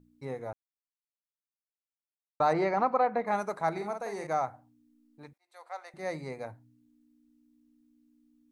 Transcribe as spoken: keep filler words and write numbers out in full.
आइएगा तो आइएगा ना पराठे खाने, तो खाली मत आइएगा, लिट्टी चोखा लेके आइएगा।